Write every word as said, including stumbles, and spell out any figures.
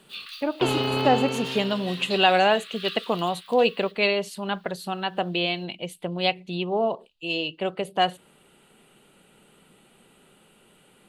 Creo que sí te estás exigiendo mucho. La verdad es que yo te conozco y creo que eres una persona también, este, muy activo, y creo que estás